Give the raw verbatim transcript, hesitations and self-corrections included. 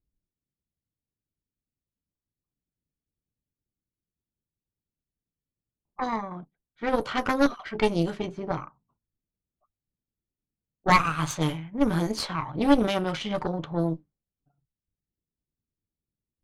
哦，只有他刚刚好是给你一个飞机的。哇塞，你们很巧，因为你们有没有事先沟通？